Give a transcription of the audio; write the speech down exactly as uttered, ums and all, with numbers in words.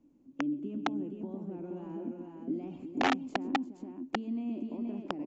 En tiempos de posverdad, la escucha tiene otras características.